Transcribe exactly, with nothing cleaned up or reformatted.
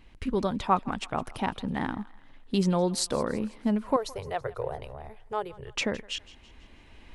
People don't talk much about the captain now. He's an old story, and of course they never go anywhere, not even to church.